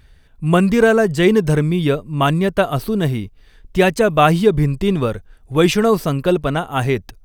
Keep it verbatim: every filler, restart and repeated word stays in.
मंदिराला जैन धर्मीय मान्यता असूनही त्याच्या बाह्य भिंतींवर वैष्णव संकल्पना आहेत.